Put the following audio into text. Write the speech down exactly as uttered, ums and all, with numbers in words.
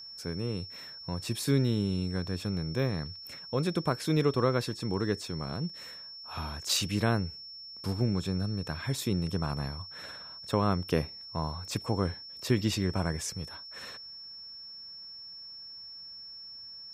이 어, 집순이가 되셨는데 언제 또 박순이로 돌아가실지 모르겠지만 아, 집이란 무궁무진합니다. 할 수 있는 게 많아요. 저와 함께 어, 집콕을 즐기시길 바라겠습니다.